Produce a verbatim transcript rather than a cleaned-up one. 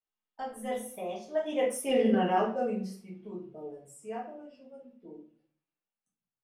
Exerceix la direcció general de l'Institut Valencià de la Joventut.